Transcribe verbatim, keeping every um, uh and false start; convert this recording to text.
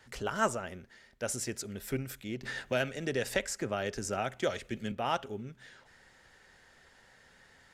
klar sein, dass es jetzt um eine fünf geht, weil am Ende der Fax-Geweihte sagt, ja, ich binde mir ein Bad um.